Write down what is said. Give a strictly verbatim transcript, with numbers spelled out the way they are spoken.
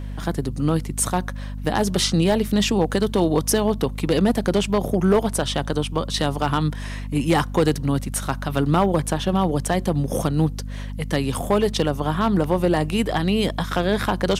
לקחת את בנו את יצחק, ואז בשנייה לפני שהוא עוקד אותו, הוא עוצר אותו, כי באמת הקדוש ברוך הוא לא רצה שהקדוש ברוך, שאברהם יעקוד את בנו את יצחק, אבל מה הוא רצה שמה? הוא רצה את המוכנות, את היכולת של אברהם לבוא ולהגיד, אני אחריך, הקדוש